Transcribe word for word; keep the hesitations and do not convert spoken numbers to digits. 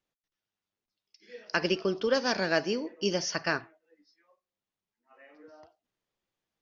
Agricultura de regadiu i de secà.